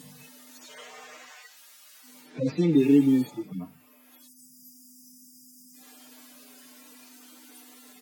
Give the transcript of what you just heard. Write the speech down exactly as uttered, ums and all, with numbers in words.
I think the read newspaper now.